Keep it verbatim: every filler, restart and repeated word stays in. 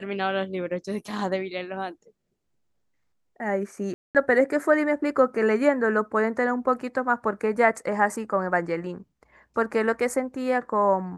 terminado los libros. Yo de que, ah, debí leerlos antes. Ay, sí. No, pero es que Foley me explicó que leyéndolo puedo entender un poquito más porque Jax es así con Evangeline. Porque es lo que sentía con,